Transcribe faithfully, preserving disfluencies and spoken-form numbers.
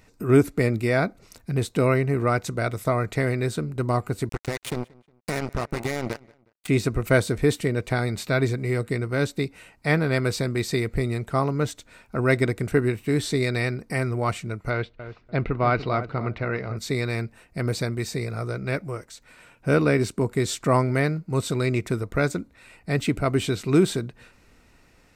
Ruth Ben-Ghiat, an historian who writes about authoritarianism, democracy protection, and propaganda. She's a professor of history and Italian studies at New York University and an M S N B C opinion columnist, a regular contributor to C N N and The Washington Post, and provides live commentary on C N N, M S N B C, and other networks. Her latest book is Strong Men, Mussolini to the Present, and she publishes Lucid,